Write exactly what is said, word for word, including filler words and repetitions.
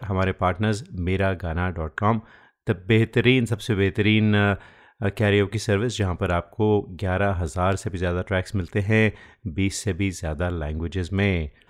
हमारे पार्टनर्स मेरा गाना डॉट कॉम, द बेहतरीन सबसे बेहतरीन कैरियोकी सर्विस जहाँ पर आपको ग्यारह हज़ार से भी ज़्यादा ट्रैक्स मिलते हैं बीस से भी ज़्यादा लैंग्वेजेस में।